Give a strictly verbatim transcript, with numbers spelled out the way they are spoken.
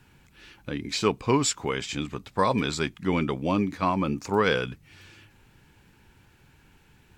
Uh, you can still post questions, but the problem is they go into one common thread.